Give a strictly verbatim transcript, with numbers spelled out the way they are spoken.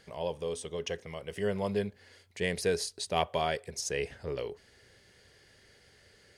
and all of those. So go check them out. And if you're in London, James says stop by and say hello.